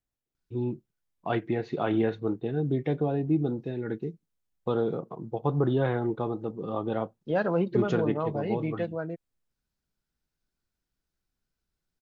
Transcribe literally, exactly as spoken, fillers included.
I P S I A S बनते हैं ना, बीटेक वाले भी बनते हैं लड़के। पर बहुत बढ़िया है उनका, मतलब अगर आप यार वही तो मैं फ्यूचर बोल रहा हूँ देखेगा भाई, बहुत बीटेक बढ़िया। वाले